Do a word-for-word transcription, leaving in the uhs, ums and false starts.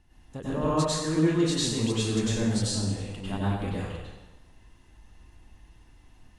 That dogs clearly distinguish the return of Sunday cannot be doubted.